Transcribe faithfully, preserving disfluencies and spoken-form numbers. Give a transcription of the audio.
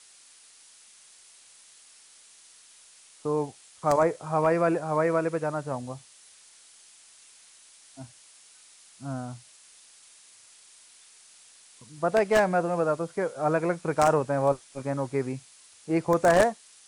तो हवाई हवाई वाले हवाई वाले पे जाना चाहूंगा। हाँ। पता है क्या है, मैं तुम्हें बताता हूँ, उसके अलग अलग प्रकार होते हैं वॉल्केनो के भी। एक होता है